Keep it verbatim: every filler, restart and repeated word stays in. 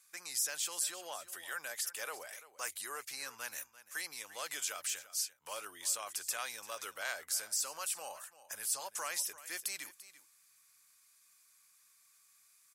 Essentials you'll want for your next getaway, like European linen, premium luggage options, buttery soft Italian leather bags, and so much more. And it's all priced at fifty to